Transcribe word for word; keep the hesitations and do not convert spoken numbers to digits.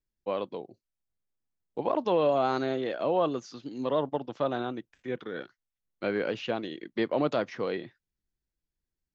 برضه وبرضه يعني هو الاستثمار برضه فعلا يعني كتير ما بيبقاش يعني بيبقى متعب شوية.